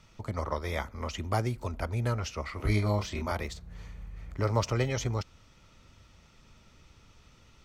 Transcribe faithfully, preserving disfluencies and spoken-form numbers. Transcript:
que nos rodea, nos invade y contamina nuestros ríos y mares. Los mostoleños hemos